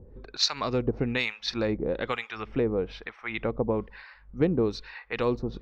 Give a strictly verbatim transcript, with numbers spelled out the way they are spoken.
some other different names, like uh, according to the flavors. If we talk about Windows, it also